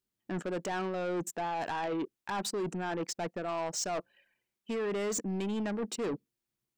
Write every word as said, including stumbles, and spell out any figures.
and for the downloads that I absolutely did not expect at all. So here it is, mini number two.